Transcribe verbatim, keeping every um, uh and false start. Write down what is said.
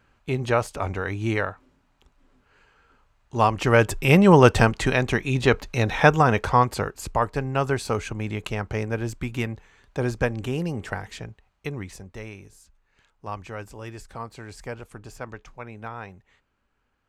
in just under a year. Lam Jared's annual attempt to enter Egypt and headline a concert sparked another social media campaign that has begin that has been gaining traction in recent days. Lam Jared's latest concert is scheduled for December twenty-ninth